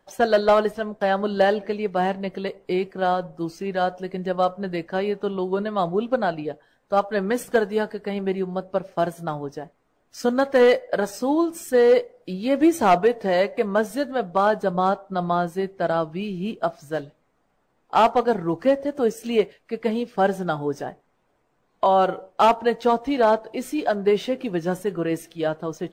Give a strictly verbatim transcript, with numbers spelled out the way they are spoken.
सल्लल्लाहु अलैहि वसल्लम क़यामुल लैल के लिए बाहर निकले एक रात, दूसरी रात, लेकिन जब आपने देखा ये तो लोगों ने मामूल बना लिया, तो आपने मिस कर दिया कि कहीं मेरी उम्मत पर फर्ज ना हो जाए। सुन्नत रसूल से ये भी साबित है कि मस्जिद में बा जमात नमाज तरावी ही अफजल है। आप अगर रुके थे तो इसलिए कि कहीं फर्ज ना हो जाए, और आपने चौथी रात इसी अंदेशे की वजह से गुरेज किया था, उसे